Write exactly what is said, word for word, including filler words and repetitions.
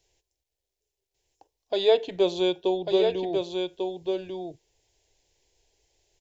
а я тебя за это удалю